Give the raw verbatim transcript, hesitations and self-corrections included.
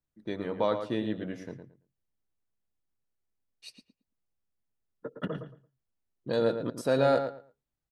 deniyor. Bakiye gibi düşün. İşte, evet mesela